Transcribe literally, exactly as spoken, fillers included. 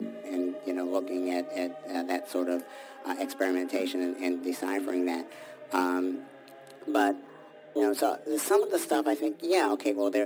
and you know, looking at, at uh, that sort of uh, experimentation and, and deciphering that. Um, but, you know, so some of the stuff I think, yeah, okay, well, there